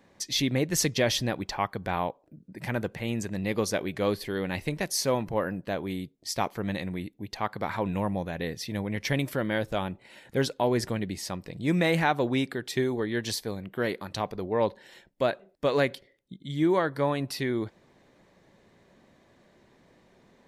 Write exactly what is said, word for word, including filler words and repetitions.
she made the suggestion that we talk about the kind of the pains and the niggles that we go through. And I think that's so important that we stop for a minute and we we talk about how normal that is. You know, when you're training for a marathon, there's always going to be something. You may have a week or two where you're just feeling great on top of the world, but but like you are going to